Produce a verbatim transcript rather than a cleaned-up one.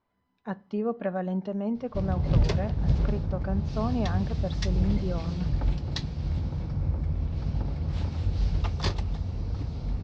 Attivo prevalentemente come autore, ha scritto canzoni anche per Céline Dion.